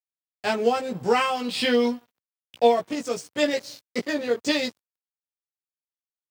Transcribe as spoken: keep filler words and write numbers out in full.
and one brown shoe or a piece of spinach in your teeth,